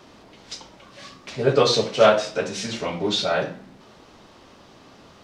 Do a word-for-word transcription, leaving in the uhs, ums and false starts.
Okay, let us subtract thirty-six from both sides.